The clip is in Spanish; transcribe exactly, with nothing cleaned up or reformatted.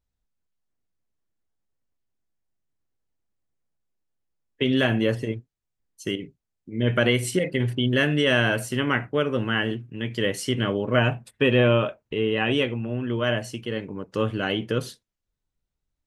Finlandia, sí. Sí. Me parecía que en Finlandia, si no me acuerdo mal, no quiero decir una burrada, pero eh, había como un lugar así que eran como todos laditos.